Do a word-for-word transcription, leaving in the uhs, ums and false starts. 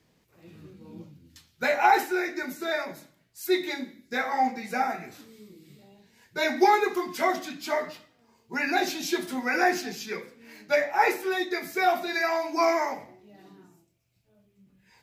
They isolate themselves, seeking their own desires. They wander from church to church, relationship to relationship. They isolate themselves in their own world.